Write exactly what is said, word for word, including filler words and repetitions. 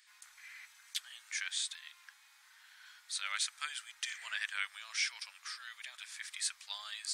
Interesting. So I suppose we do want to head home. We are short on crew. We're down to fifty supplies.